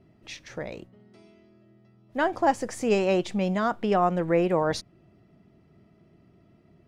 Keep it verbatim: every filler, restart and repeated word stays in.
trait. Non-classic C A H may not be on the radar